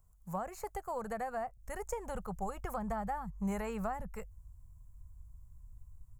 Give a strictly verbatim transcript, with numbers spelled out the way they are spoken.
வருஷத்துக்கு ஒரு தடவை திருச்செந்தூருக்கு போயிட்டு வந்தாதான் நிறைவா இருக்கு.